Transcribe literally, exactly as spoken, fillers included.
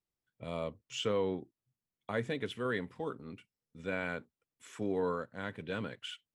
Uh, so I think it's very important that for academics